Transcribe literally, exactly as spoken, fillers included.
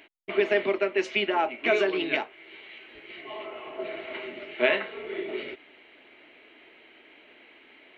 di questa importante sfida casalinga. Eh?